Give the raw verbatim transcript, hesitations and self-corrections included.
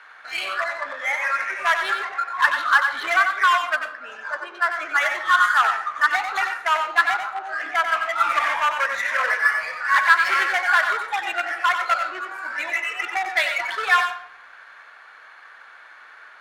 Só de atingir a causa do crime, só de fazer na educação, na reflexão e na responsabilização desses autores de violência. A cartilha já está disponível no site da Polícia Civil e contém o que é